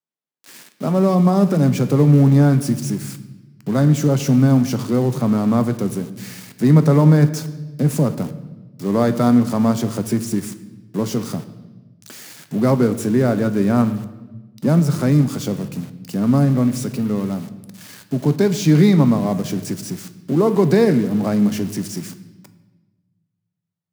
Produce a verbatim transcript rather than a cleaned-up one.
למה לא אמרת להם שאתה לא מעוניין ציף ציף? אולי מישהו היה שומע ומשחרר אותך מהמוות הזה. ואם אתה לא מת, איפה אתה? זו לא הייתה המלחמה שלך ציף ציף, לא שלך. הוא גר בהרצליה על יד הים. ים זה חיים, חשב הקים, כי המים לא נפסקים לעולם. הוא כותב שירים, אמר אבא של ציף ציף. הוא לא גודל, אמרה אמא של ציף ציף.